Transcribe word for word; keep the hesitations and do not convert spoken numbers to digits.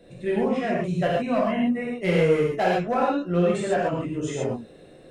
distribuya equitativamente eh, tal cual lo dice la Constitución.